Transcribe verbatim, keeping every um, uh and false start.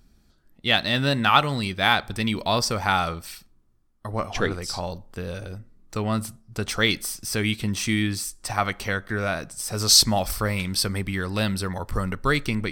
Yeah, and then not only that, but then you also have, or what, what are they called? The the ones, the traits. So you can choose to have a character that has a small frame, so maybe your limbs are more prone to breaking, but